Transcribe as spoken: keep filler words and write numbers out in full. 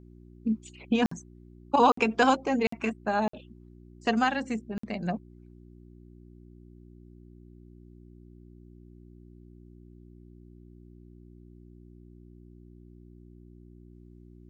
Dios, como que todo tendría que estar, ser más resistente, ¿no?